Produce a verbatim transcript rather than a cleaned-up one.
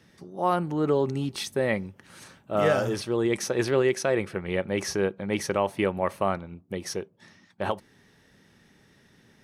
one little niche thing uh, yeah. is really exci- is really exciting for me. It makes it it makes it all feel more fun and makes it, it helps.